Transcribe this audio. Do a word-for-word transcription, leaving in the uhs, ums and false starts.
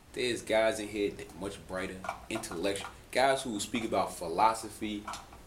There's guys in here that much brighter, intellectual, guys who will speak about philosophy,